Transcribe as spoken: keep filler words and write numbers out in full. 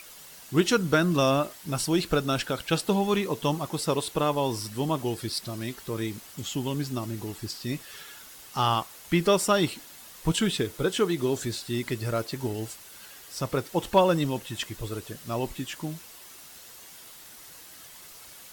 Richard Bandler na svojich prednáškach často hovorí o tom, ako sa rozprával s dvoma golfistami, ktorí sú veľmi známi golfisti, a pýtal sa ich: počujte, prečo vy golfisti, keď hráte golf, sa pred odpálením loptičky pozrete na loptičku,